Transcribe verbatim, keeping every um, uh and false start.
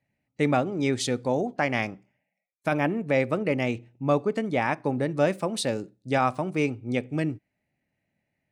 tiềm ẩn nhiều sự cố, tai nạn. Phản ánh về vấn đề này, mời quý thính giả cùng đến với phóng sự do phóng viên Nhật Minh